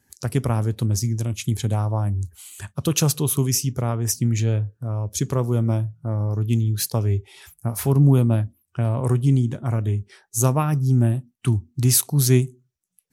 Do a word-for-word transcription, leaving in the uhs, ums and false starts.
tak je právě to mezigenerační předávání. A to často souvisí právě s tím, že připravujeme rodinné ústavy, formujeme rodinné rady, zavádíme tu diskuzi